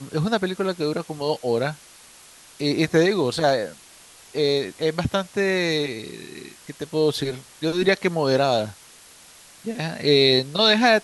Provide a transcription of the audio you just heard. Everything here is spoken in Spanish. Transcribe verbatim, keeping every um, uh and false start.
Es una película que dura como dos horas. Y, y te digo, o sea, eh, es bastante, ¿qué te puedo decir? Yo diría que moderada. ¿Ya? Eh, no deja de